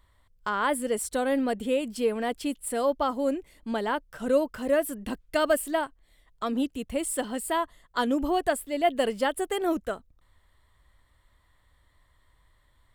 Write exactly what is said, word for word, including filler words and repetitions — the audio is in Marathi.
आज रेस्टॉरंटमध्ये जेवणाची चव पाहून मला खरोखरच धक्का बसला. आम्ही तिथे सहसा अनुभवत असलेल्या दर्जाचं ते नव्हतं.